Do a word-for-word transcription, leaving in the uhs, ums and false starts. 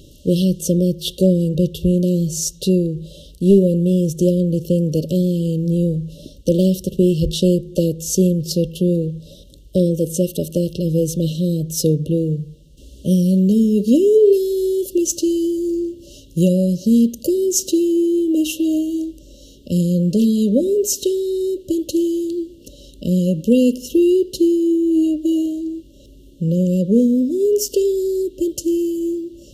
We had so much going between us two. You and me is the only thing that I knew. The life that we had shaped that seemed so true. All that's left of that love is my heart so blue. I know you love me still. Your heart calls to me shrill. And I won't stop until I break through to your will. No, I won't stop until